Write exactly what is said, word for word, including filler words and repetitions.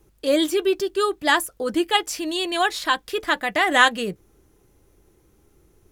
LGBTQ plus অধিকার ছিনিয়ে নেওয়ার সাক্ষী থাকাটা রাগের।